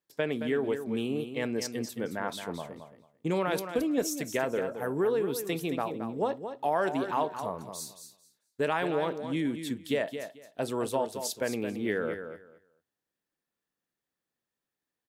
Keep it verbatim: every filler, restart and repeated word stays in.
spent a year with me and this intimate mastermind. You know, when I was putting this together, I really was thinking about what are the outcomes that I want you to get as a result of spending a year